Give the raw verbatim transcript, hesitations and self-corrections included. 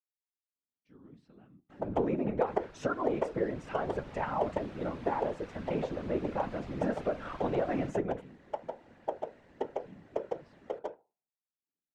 Jerusalem, believing in God, certainly experienced times of doubt and, you know, that as a temptation that maybe God doesn't exist. But on the other hand, Sigmund